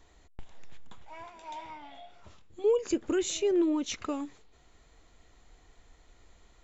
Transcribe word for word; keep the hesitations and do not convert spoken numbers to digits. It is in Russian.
мультик про щеночка